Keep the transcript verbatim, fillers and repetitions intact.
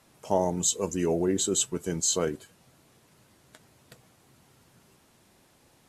Palms of the oasis within sight.